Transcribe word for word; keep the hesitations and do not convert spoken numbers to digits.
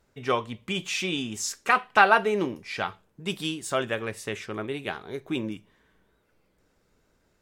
Giochi P C, scatta la denuncia. Di chi? Solita class action americana, che quindi